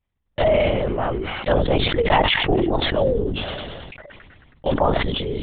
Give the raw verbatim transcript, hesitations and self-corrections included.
é, uma, é um explicativo, um, como posso dizer,